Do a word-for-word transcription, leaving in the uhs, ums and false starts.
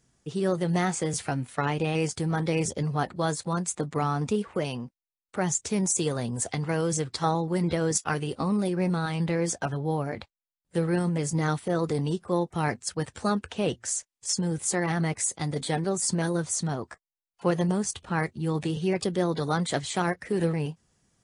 Heal the masses from Fridays to Mondays in what was once the Bronte Wing. Pressed tin ceilings and rows of tall windows are the only reminders of a ward. The room is now filled in equal parts with plump cakes, smooth ceramics and the gentle smell of smoke. For the most part you'll be here to build a lunch of charcuterie.